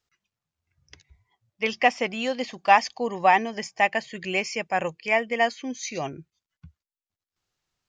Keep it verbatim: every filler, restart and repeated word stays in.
Del caserío de su casco urbano destaca su iglesia parroquial de la Asunción.